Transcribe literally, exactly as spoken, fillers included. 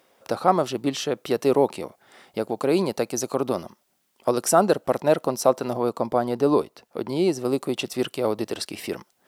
птахами вже більше п'яти років, як в Україні, так і за кордоном. Олександр – партнер консалтингової компанії Deloitte, однієї з великої четвірки аудиторських фірм.